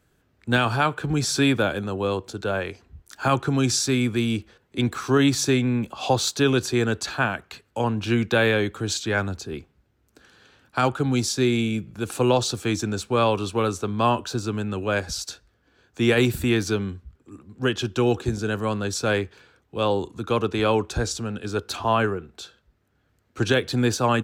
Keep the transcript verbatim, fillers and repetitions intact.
Now, how can we see that in the world today? How can we see the increasing hostility and attack on Judeo-Christianity? How can we see the philosophies in this world, as well as the Marxism in the West, the atheism? Richard Dawkins and everyone, they say, well, the God of the Old Testament is a tyrant, projecting this idea